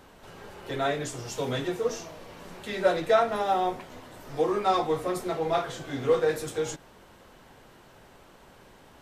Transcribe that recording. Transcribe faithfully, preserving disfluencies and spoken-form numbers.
και να είναι στο σωστό μέγεθος και ιδανικά να μπορούν να βοηθούν στην απομάκρυνση του υδρότα έτσι ώστε